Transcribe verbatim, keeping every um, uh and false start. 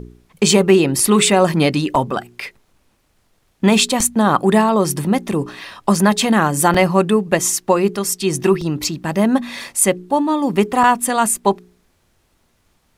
že by jim slušel hnědý oblek. Nešťastná událost v metru, označená za nehodu bez spojitosti s druhým případem, se pomalu vytrácela z pop...